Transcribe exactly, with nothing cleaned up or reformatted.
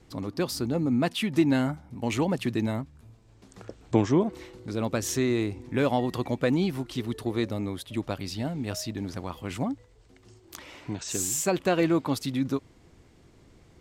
Son auteur se nomme Mathieu Desnain. Bonjour Mathieu Desnain. Bonjour. Nous allons passer l'heure en votre compagnie, vous qui vous trouvez dans nos studios parisiens. Merci de nous avoir rejoints. Merci à vous. Saltarello Constituto...